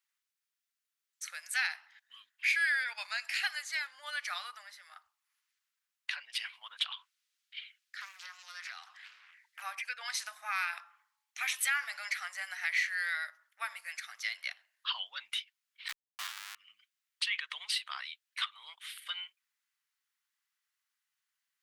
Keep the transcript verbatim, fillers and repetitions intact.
存在？嗯，是我们看得见摸得着的东西吗？看得见摸得着。看得见摸得着。然后这个东西的话，它是家里面更常见的还是外面更常见一点？好问题。嗯，这个东西吧，可能分